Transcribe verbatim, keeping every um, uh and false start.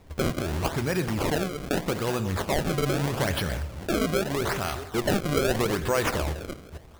Committed the full, ethical, and responsible manufacturing. This time, with estimated price call.